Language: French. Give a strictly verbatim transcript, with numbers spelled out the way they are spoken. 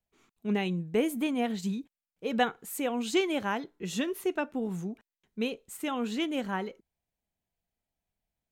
on a une baisse d'énergie, eh ben c'est en général, je ne sais pas pour vous, mais c'est en général